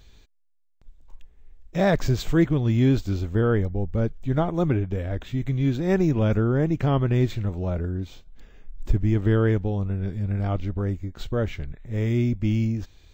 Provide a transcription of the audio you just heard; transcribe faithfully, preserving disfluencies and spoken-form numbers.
X is frequently used as a variable, but you're not limited to X. You can use any letter or any combination of letters to be a variable in an, in an algebraic expression. A, B,